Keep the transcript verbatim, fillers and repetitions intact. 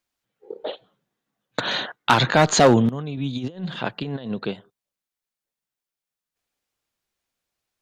Arkatz hau non ibili den jakin nahi nuke.